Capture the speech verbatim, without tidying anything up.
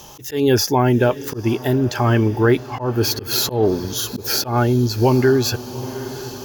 Everything is lined up for the end-time great harvest of souls, with signs, wonders,